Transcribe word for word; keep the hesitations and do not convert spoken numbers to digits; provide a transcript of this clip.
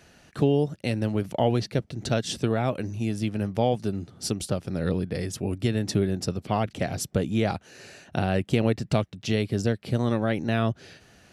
cool. And then we've always kept in touch throughout, and he is even involved in some stuff in the early days. We'll get into it into the podcast. But yeah, I uh, can't wait to talk to Jay because they're killing it right now.